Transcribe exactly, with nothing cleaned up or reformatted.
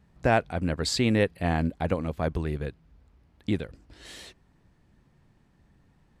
that. I've never seen it, and I don't know if I believe it either.